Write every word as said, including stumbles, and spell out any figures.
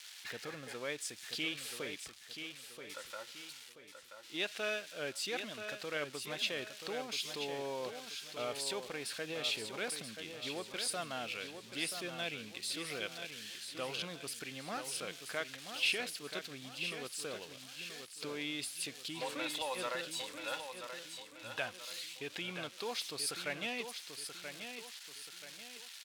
который называется кейфейп. И это э, термин, который обозначает то, что э, все происходящее в рестлинге, его персонажи, действия на ринге, сюжеты, должны восприниматься как часть вот этого единого целого. То есть кейфейп — это... Да, это именно то, что сохраняет...